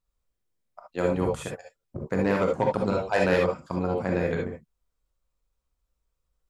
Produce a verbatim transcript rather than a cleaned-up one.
ย้อนยุคใช่ไหมเป็นแนวแบบพวกกำลังภายในวะกำลังภายในเลย